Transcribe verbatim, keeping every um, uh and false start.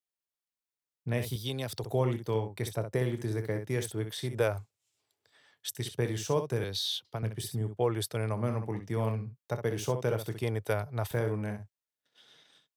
να έχει γίνει αυτοκόλλητο και στα τέλη της δεκαετίας του εξήντα στις περισσότερες πανεπιστημίου πόλεις των Ηνωμένων Πολιτειών τα περισσότερα αυτοκίνητα να φέρουν